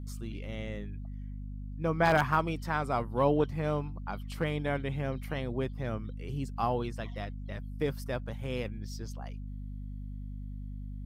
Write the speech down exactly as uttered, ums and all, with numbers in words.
and no matter how many times I've rolled with him, I've trained under him, trained with him, he's always like that that fifth step ahead, and it's just like,